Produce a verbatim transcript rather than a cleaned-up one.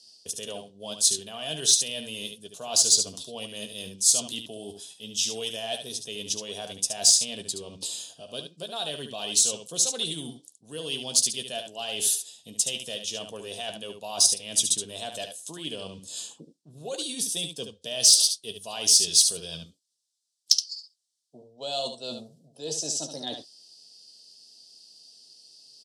if they don't want to. Now, I understand the the process of employment, and some people enjoy that. They, they enjoy having tasks handed to them, uh, but but not everybody. So for somebody who really wants to get that life and take that jump where they have no boss to answer to and they have that freedom, what do you think the best advice is for them? Well, the this is something I